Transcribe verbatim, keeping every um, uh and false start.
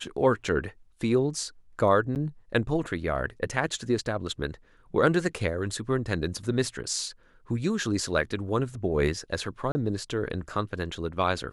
orchard, fields, garden, and poultry yard attached to the establishment were under the care and superintendence of the mistress, who usually selected one of the boys as her prime minister and confidential advisor.